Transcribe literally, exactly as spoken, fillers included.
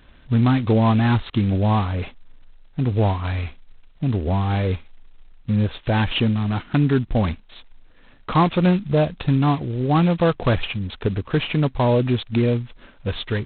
we might go on asking why, and why, and why, in this fashion on a hundred points, confident that to not one of our questions could the Christian apologist give a straight